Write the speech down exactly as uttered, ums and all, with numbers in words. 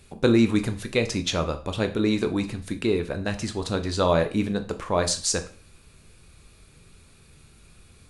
I believe we can forget each other, but I believe that we can forgive, and that is what I desire, even at the price of separation.